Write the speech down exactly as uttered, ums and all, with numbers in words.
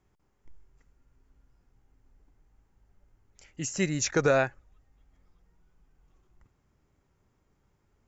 истеричка да